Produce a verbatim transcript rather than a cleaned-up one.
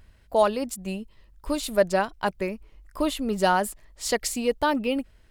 college ਦੀ ਖੁਸ਼-ਵਜ੍ਹਾ ਅਤੇ ਖੁਸ਼-ਮਿਜ਼ਾਜ ਸ਼ਖਸੀਅਤਾਂ ਗਿਣ